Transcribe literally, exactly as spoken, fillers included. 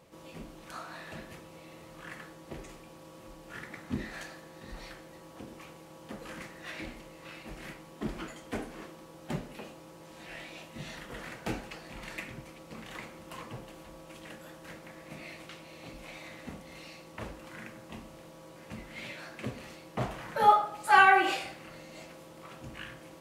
Oh, sorry.